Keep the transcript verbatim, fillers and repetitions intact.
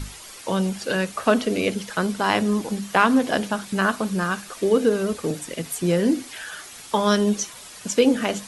und äh, kontinuierlich dranbleiben und damit einfach nach und nach große Wirkung zu erzielen. Und deswegen heißt